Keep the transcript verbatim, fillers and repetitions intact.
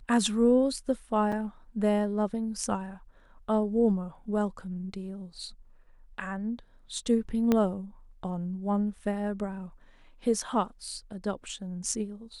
As roars the fire, their loving sire a warmer welcome deals, and, stooping low on one fair brow, his heart's adoption seals.